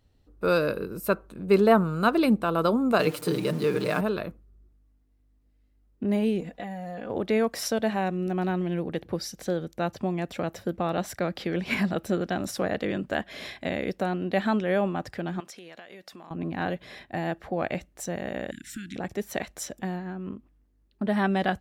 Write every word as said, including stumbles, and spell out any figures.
Så att vi lämnar väl inte alla de verktygen, Julia, heller? Nej, och det är också det här när man använder ordet positivt, att många tror att vi bara ska ha kul hela tiden. Så är det ju inte, utan det handlar ju om att kunna hantera utmaningar på ett fördelaktigt sätt. Och det här med att